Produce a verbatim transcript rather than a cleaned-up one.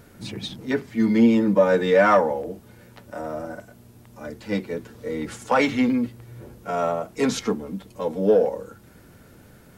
If you mean by the arrow, uh, I take it a fighting uh, instrument of war.